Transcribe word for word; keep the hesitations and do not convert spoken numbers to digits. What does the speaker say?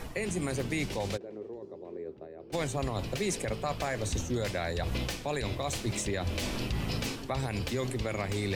Ensimmäisen viikon on vetänyt ruokavaliota ja voin sanoa, että viisi kertaa päivässä syödään ja paljon kasviksia, vähän jonkin verran hiili,